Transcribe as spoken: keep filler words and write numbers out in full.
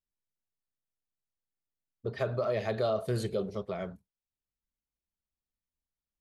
بتحب اي حاجه فيزيكال بشكل عام؟